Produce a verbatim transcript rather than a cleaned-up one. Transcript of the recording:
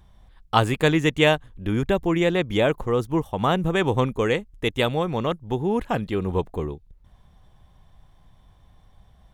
আজিকালি যেতিয়া দুয়োটা পৰিয়ালে বিয়াৰ খৰচবোৰ সমানভাৱে বহন কৰে তেতিয়া মই মনত বহুত শান্তি অনুভৱ কৰোঁ।